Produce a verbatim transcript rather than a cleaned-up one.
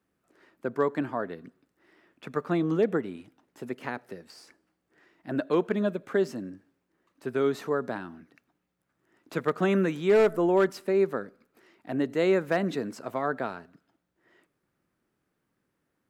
the brokenhearted, to proclaim liberty to the captives, and the opening of the prison to those who are bound, to proclaim the year of the Lord's favor and the day of vengeance of our God,